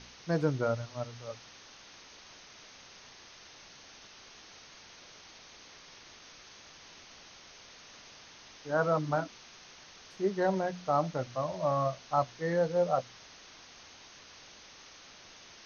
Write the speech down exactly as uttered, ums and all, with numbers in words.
मज़ेदार है हमारे साथ। यार अब मैं, ठीक है मैं एक काम करता हूँ, अ, आपके अगर आप